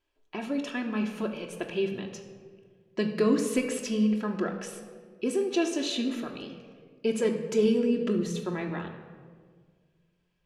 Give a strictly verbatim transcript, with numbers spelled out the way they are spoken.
every time my foot hits the pavement. The Ghost sixteen from Brooks isn't just a shoe for me, it's a daily boost for my run.